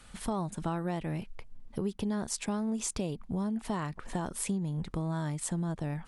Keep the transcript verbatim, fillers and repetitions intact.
The fault of our rhetoric, that we cannot strongly state one fact without seeming to belie some other.